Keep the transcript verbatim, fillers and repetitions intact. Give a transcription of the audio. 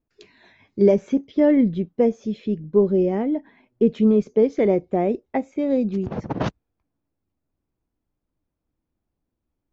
La sépiole du Pacifique boréal est une espèce à la taille assez réduite.